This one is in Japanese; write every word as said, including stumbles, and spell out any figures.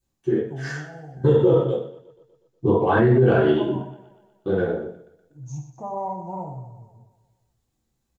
で、おー。の倍ぐらい、あ、うん、実家があるんですね。